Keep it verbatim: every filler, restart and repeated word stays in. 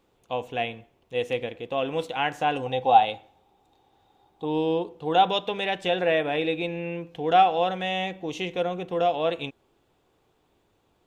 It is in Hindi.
ऑफलाइन ऐसे करके, तो ऑलमोस्ट आठ साल होने को आए। तो थोड़ा बहुत तो मेरा चल रहा है भाई, लेकिन थोड़ा और मैं कोशिश कर रहा हूँ कि थोड़ा और